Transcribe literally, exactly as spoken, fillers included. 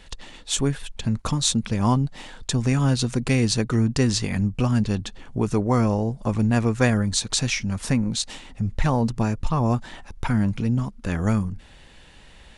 swift and constantly on, till the eyes of the gazer grew dizzy and blinded with the whirl of a never-varying succession of things, impelled by a power apparently not their own.